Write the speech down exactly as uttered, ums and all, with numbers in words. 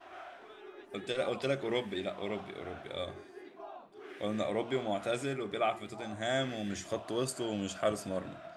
قلت لك قلت لك اوروبي، لا اوروبي اوروبي اه. قلنا اوروبي ومعتزل وبيلعب في توتنهام ومش خط وسط ومش حارس مرمى.